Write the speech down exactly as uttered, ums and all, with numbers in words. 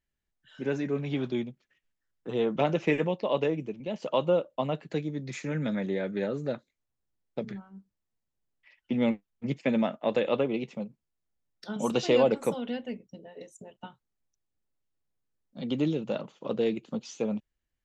Biraz ironi gibi duydum. Ee, ben de feribotla adaya giderim. Gerçi ada ana kıta gibi düşünülmemeli ya biraz da. Tabii. Yani. Bilmiyorum. Gitmedim ben. Ada, ada bile gitmedim. Orada Aslında şey var ya yakınsa kap oraya da gidilir İzmir'den. gidilir de adaya gitmek istemedim.